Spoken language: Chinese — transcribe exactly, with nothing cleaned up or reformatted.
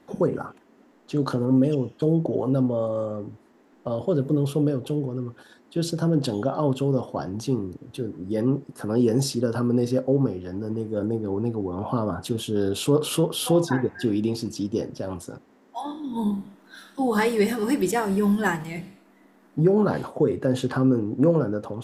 会啦，就可能没有中国那么，呃，或者不能说没有中国那么，就是他们整个澳洲的环境就沿可能沿袭了他们那些欧美人的那个那个那个文化嘛，就是说说说几点就一定是几点这样子。哦，我还以为他们会比较慵懒耶。慵懒会，但是他们慵懒的同